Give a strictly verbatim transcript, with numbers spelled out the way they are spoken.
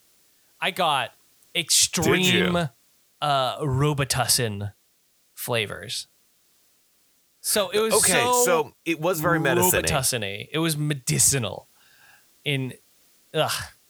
I got extreme uh, Robitussin flavors. So it was okay, so, so it was very medicinal. Robitussin-y. It was medicinal. In ugh,